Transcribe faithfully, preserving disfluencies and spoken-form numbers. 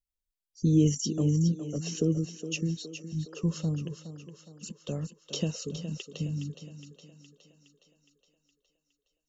He is the owner of Fable Pictures and co-founder of Dark Castle Entertainment.